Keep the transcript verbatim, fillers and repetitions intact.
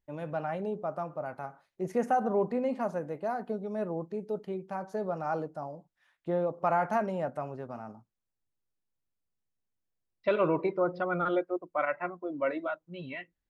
मैं बना ही नहीं पाता हूँ पराठा। इसके साथ रोटी नहीं खा सकते क्या? क्योंकि मैं रोटी तो ठीक ठाक से बना लेता हूँ, कि पराठा नहीं आता मुझे बनाना। चलो रोटी तो अच्छा बना लेते हो तो पराठा में कोई बड़ी बात नहीं है।